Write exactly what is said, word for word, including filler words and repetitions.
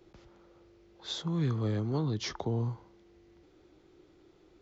соевое молочко